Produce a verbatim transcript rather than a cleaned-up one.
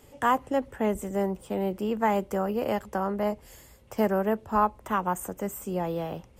قتل پرزیدنت کندی و ادعای اقدام به ترور پاپ توسط سی آی ای